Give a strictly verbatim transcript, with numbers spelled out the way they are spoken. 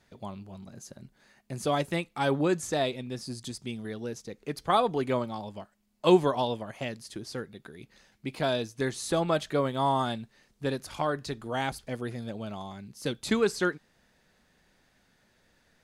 one one listen. And so I think I would say, and this is just being realistic, it's probably going all of our over all of our heads to a certain degree, because there's so much going on that it's hard to grasp everything that went on. So to a certain